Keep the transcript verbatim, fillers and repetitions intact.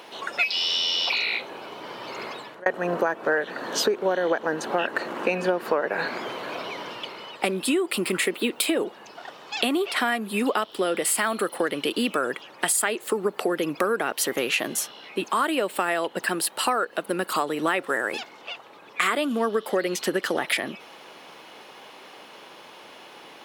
Red-winged blackbird, Sweetwater Wetlands Park, Gainesville, Florida. And you can contribute too. Anytime you upload a sound recording to eBird, a site for reporting bird observations, the audio file becomes part of the Macaulay Library, adding more recordings to the collection